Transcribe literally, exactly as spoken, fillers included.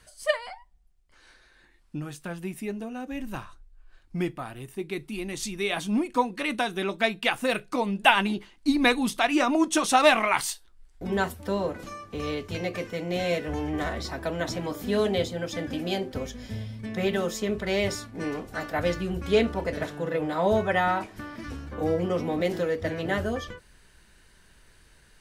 Sí. ¿No estás diciendo la verdad? Me parece que tienes ideas muy concretas de lo que hay que hacer con Dani y me gustaría mucho saberlas. Un actor eh, tiene que tener una, sacar unas emociones y unos sentimientos, pero siempre es mm, a través de un tiempo que transcurre una obra o unos momentos determinados.